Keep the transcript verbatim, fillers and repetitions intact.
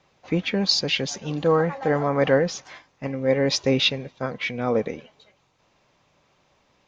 Features such as indoor thermometers and weather station functionality.